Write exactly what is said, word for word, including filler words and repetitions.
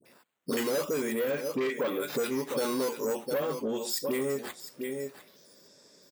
Primero te diría que cuando estés buscando ropa, busques